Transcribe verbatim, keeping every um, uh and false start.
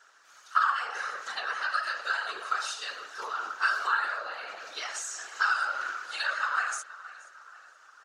Hi, I have like a burning question. Go on. Uh, fire away. Yes. Um, you know how I